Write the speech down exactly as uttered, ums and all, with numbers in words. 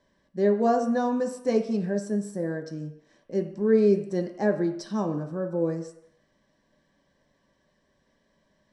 There was no mistaking her sincerity. It breathed in every tone of her voice.